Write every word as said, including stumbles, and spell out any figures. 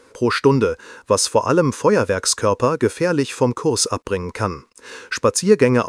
pro Stunde, was vor allem Feuerwerkskörper gefährlich vom Kurs abbringen kann. Spaziergänge